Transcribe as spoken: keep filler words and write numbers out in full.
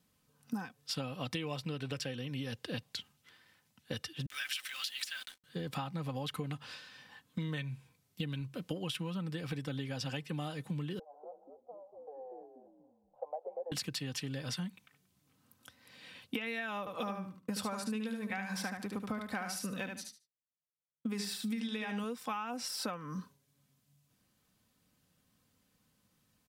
Nej. Så, og det er jo også noget af det, der taler ind i, at, at, at det er selvfølgelig også eksterne partner for vores kunder. Men jamen, brug ressourcerne der, fordi der ligger altså rigtig meget akkumuleret, som skal til at tillære sig, ikke? Ja, ja, og, og jeg tror også, Niklas engang har sagt det på podcasten, at hvis vi lærer noget fra os, som